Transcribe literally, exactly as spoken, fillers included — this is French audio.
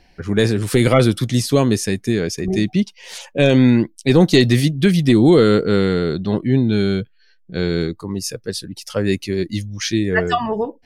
Je vous laisse, je vous fais grâce de toute l'histoire, mais ça a été, ça a été épique. Euh, et donc il y a des, deux vidéos, euh, euh, dont une, euh, comment il s'appelle, celui qui travaille avec euh, Yves Boucher. Euh, Nathan Moreau.